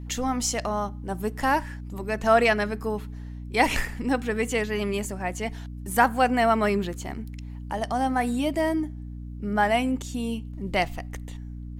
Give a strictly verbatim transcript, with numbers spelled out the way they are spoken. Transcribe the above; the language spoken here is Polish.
Czułam się o nawykach, w ogóle teoria nawyków, jak dobrze wiecie, jeżeli mnie słuchacie, zawładnęła moim życiem. Ale ona ma jeden maleńki defekt.